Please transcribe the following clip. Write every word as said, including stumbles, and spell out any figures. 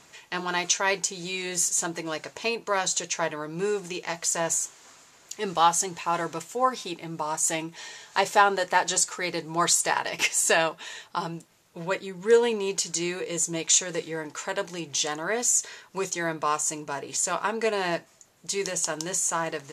And when I tried to use something like a paintbrush to try to remove the excess embossing powder before heat embossing, I found that that just created more static. So um, what you really need to do is make sure that you're incredibly generous with your embossing buddy. So I'm going to do this on this side of the